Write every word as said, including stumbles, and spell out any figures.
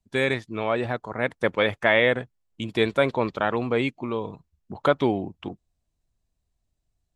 Teres, no vayas a correr, te puedes caer. Intenta encontrar un vehículo, busca tu, tu